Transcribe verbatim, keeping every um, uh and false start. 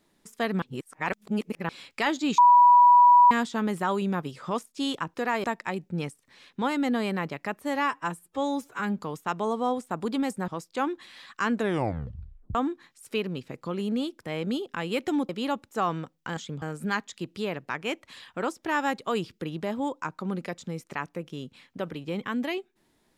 Každý prinášame zaujímavých hostí a ktorá je tak aj dnes. Moje meno je Naďa Kacera a spolu s Ankou Sabolovou sa budeme s naším hosťom Andrejom z firmy Fekolíny k témy a je tomu výrobcom našim značky Pierre Baguette rozprávať o ich príbehu a komunikačnej stratégii. Dobrý deň, Andrej.